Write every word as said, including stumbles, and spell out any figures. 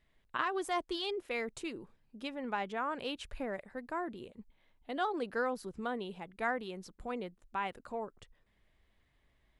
I was at the inn fair, too, given by John H. Parrott, her guardian, and only girls with money had guardians appointed by the court.